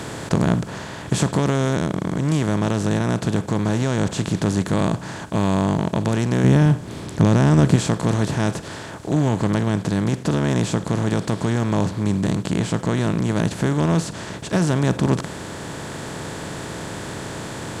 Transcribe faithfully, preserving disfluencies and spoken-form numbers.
tovább. És akkor uh, nyilván már az a jelenet, hogy akkor már jaj, csikítozik a, a, a barinője Larának, és akkor, hogy hát ú, akkor megmenteni, mit tudom én, és akkor, hogy ott akkor jön már ott mindenki, és akkor jön nyilván egy főgonosz, és ezzel miatt tudod